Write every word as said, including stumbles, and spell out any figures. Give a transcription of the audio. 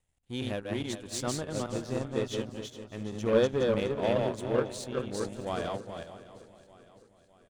He had reached the summit of his ambition, and the joy of it made all his work seem worthwhile.